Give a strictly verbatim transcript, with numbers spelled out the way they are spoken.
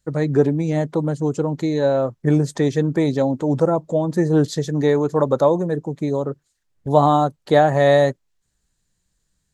तो भाई गर्मी है तो मैं सोच रहा हूँ कि हिल स्टेशन पे ही जाऊँ। तो उधर आप कौन से हिल स्टेशन गए हुए, थोड़ा बताओगे मेरे को कि और वहाँ क्या है।